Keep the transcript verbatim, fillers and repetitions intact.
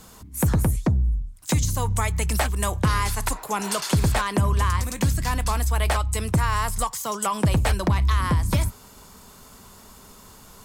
Future so bright they can see with no eyes. I took one look, he was mine, no lie. Medusa kind of bonus why they got them ties. Locked so long they thin the white eyes. Yes.